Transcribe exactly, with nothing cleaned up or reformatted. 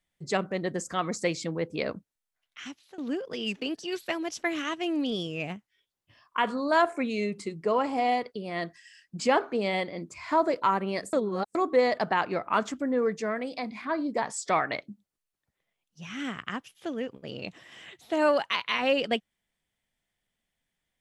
to jump into this conversation with you. Absolutely. Thank you so much for having me. I'd love for you to go ahead and jump in and tell the audience a little bit about your entrepreneur journey and how you got started. Yeah, absolutely. So I, I like